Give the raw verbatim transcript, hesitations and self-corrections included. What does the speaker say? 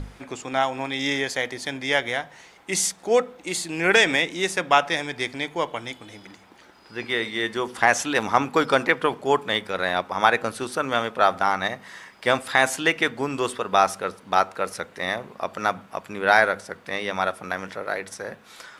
को सुना, उन्होंने ये ये साइटेशन दिया गया। इस कोर्ट इस निर्णय में ये सब बातें हमें देखने को और पढ़ने को नहीं मिली। देखिए, ये जो फैसले, हम कोई कंटेम्प्ट ऑफ कोर्ट नहीं कर रहे हैं। अब हमारे कॉन्स्टिट्यूशन में हमें प्रावधान है कि हम फैसले के गुण दोष पर बात कर बात कर सकते हैं, अपना अपनी राय रख सकते हैं, ये हमारा फंडामेंटल राइट्स है।